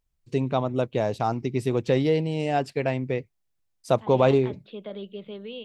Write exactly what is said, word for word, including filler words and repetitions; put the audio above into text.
सिंह का मतलब क्या है? शांति किसी को चाहिए ही नहीं है आज के टाइम पे। सबको अरे भाई। अच्छे तरीके से भी।